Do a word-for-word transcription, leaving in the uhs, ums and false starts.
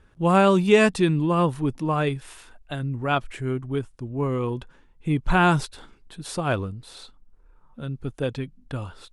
While yet in love with life and raptured with the world, he passed to silence and pathetic dust.